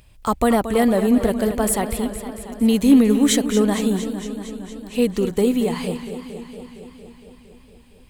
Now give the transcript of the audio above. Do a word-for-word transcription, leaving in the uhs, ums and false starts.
आपण आपल्या नवीन प्रकल्पासाठी निधी मिळवू शकलो नाही हे दुर्दैवी आहे.